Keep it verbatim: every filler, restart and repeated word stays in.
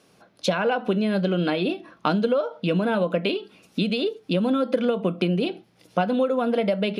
చాలా పుణ్యనదులు ఉన్నాయి. అందులో యమున ఒకటి. ఇది యమునోత్రిలో పుట్టింది. పదమూడు వందల డెబ్బై